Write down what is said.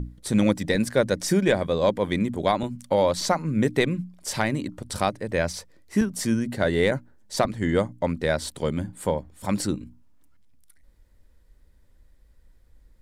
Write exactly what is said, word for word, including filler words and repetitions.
til nogle af de danskere, der tidligere har været op og vinde i programmet, og sammen med dem tegne et portræt af deres hidtidige karriere, samt høre om deres drømme for fremtiden.